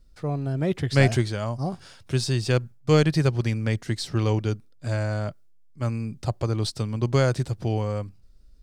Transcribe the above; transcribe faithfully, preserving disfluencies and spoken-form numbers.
från Matrix. Matrix, ja. ja. Precis, jag började titta på din Matrix Reloaded eh, men tappade lusten. Men då började jag titta på